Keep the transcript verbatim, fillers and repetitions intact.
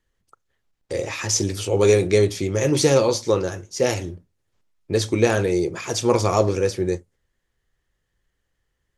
آه، حاسس ان في صعوبه جامد جامد فيه، مع انه سهل اصلا، يعني سهل. الناس كلها يعني ما حدش مره صعبه في الرسم ده.